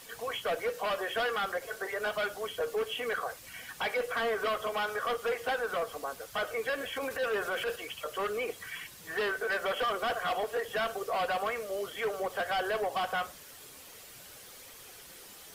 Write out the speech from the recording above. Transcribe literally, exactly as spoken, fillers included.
گوش داد. یه پادشاه مملکت به یه نفر گوش داد، تو چی میخوای؟ اگه پنج هزار تومن میخواد وی صد هزار تومن داد. پس اینجا نشون میده رضا شاه دیکتاتور نیست. رضا شاه انقدر حواسش جمع بود، آدمای موذی و متکلم و وطن